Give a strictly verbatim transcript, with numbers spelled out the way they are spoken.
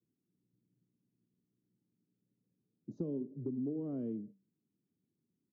So the more I